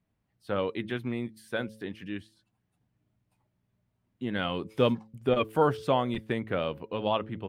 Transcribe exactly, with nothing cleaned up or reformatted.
So it just makes sense to introduce, you know, the the first song you think of. A lot of people